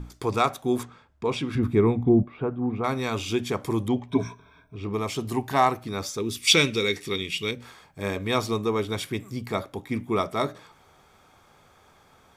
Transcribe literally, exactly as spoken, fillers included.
podatków poszlibyśmy w kierunku przedłużania życia produktów, żeby nasze drukarki, nasz cały sprzęt elektroniczny miał lądować na śmietnikach po kilku latach.